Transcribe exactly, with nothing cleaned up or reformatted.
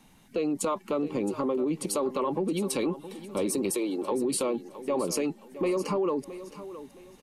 定習近平係咪會接受特朗普嘅邀請？喺星期四嘅研討會上，邱文勝未有透露。